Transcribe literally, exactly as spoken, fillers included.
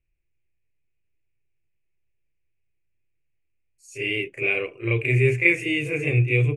Sí, claro. Lo que sí es que sí se sintió